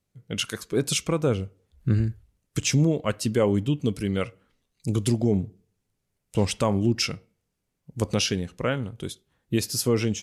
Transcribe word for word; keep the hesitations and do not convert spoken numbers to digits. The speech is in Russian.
Это же, как, это же продажа. Угу. Почему от тебя уйдут, например, к другому? Потому что там лучше в отношениях, правильно? То есть, если ты свою женщину